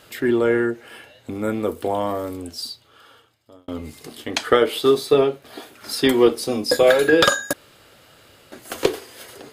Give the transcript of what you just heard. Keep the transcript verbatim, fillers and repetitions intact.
tree layer, and then the blondes. Um, can crush this up, see what's inside it.